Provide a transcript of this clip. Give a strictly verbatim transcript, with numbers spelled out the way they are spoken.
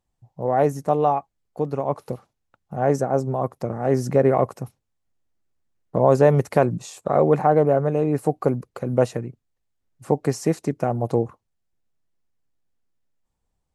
هو عايز يطلع قدرة اكتر، عايز عزم اكتر، عايز جري اكتر. فهو زي متكلبش، فاول حاجة بيعملها ايه؟ يفك الب- كالبشري، يفك السيفتي بتاع الموتور.